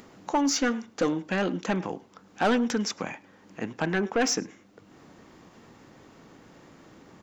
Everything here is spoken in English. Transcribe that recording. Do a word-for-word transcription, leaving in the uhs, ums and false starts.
Kwan Siang Tung Temple, Ellington Square, and Pandan Crescent.